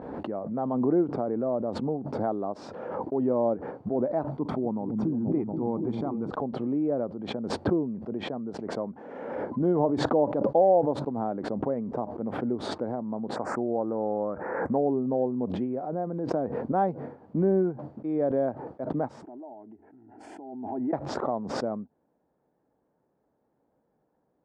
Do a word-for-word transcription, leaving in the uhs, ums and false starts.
Ja, när man går ut här i lördags mot Hellas och gör både ett och två noll tidigt, och det kändes kontrollerat och det kändes tungt och det kändes liksom, nu har vi skakat av oss de här liksom poängtappen och förluster hemma mot Sassuolo och noll noll mot G. Nej, men det är så här, nej, nu är det ett mästarlag som har getts chansen